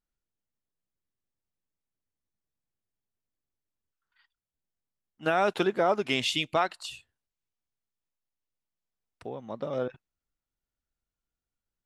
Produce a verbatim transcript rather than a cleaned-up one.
Não, eu tô ligado, Genshin Impact. Pô, é mó da hora.